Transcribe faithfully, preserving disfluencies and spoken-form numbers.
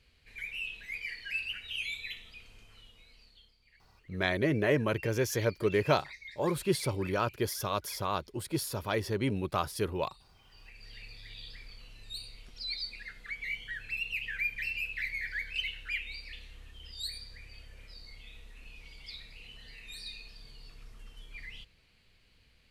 میں نے نئے مرکزِ صحت کو دیکھا اور اس کی سہولیات کے ساتھ ساتھ اس کی صفائی سے بھی متاثر ہوا۔